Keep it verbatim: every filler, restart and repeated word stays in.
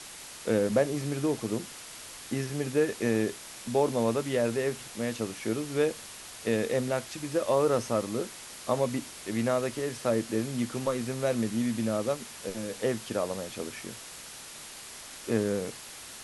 Ee, ben İzmir'de okudum. İzmir'de e, Bornova'da bir yerde ev tutmaya çalışıyoruz ve e, emlakçı bize ağır hasarlı ama bi- binadaki ev sahiplerinin yıkıma izin vermediği bir binadan e, ev kiralamaya çalışıyor.